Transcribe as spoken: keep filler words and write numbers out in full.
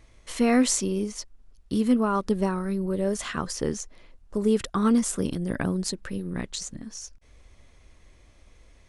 Pharisees, even while devouring widows' houses, believed honestly in their own supreme righteousness.